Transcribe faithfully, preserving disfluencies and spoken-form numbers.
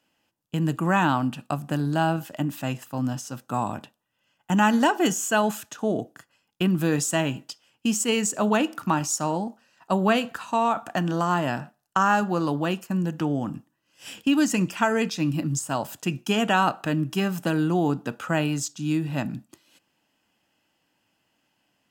in the ground of the love and faithfulness of God. And I love his self-talk in verse eight. He says, "Awake, my soul, awake, harp and lyre, I will awaken the dawn." He was encouraging himself to get up and give the Lord the praise due him.